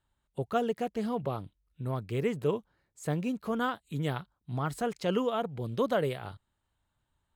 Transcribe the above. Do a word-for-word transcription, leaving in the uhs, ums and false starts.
ᱚᱠᱟ ᱞᱮᱠᱟᱛᱮᱦᱚᱸ ᱵᱟᱝ ! ᱱᱚᱶᱟ ᱜᱮᱨᱮᱡ ᱫᱚ ᱥᱟᱺᱜᱤᱧ ᱠᱷᱚᱱᱟᱜ ᱤᱧᱟᱹᱜ ᱢᱟᱨᱥᱟᱞ ᱪᱟᱹᱞᱩ ᱟᱨ ᱵᱚᱱᱫᱚ ᱫᱟᱲᱮᱭᱟᱜᱼᱟ ᱾